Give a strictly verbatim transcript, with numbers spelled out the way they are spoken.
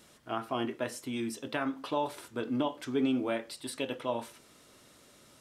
I find it best to use a damp cloth, but not wringing wet. Just get a cloth,